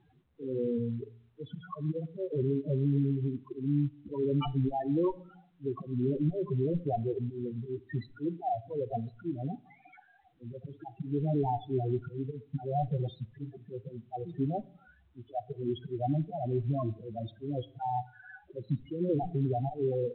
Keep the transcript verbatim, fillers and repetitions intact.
eh, eso se convierte en, en, un, en un problema diario de convivencia, no de convivencia, de, de, de existencia de Palestina, ¿no? Entonces aquí vienen las, las diferentes maneras de resistir los palestinos y que hacen históricamente. Ahora mismo el Palestina está resistiendo y hace un llamado